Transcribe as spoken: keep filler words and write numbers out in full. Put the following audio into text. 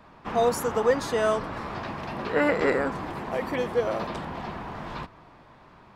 Post of the windshield. I couldn't do it.